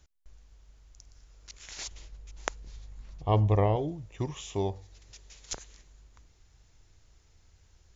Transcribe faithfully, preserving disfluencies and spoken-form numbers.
абрау дюрсо